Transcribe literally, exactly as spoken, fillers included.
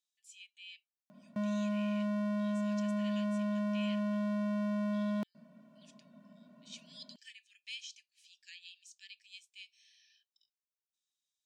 de iubire sau această relație maternă, nu știu, și modul în care vorbește cu fiica ei, mi se pare că este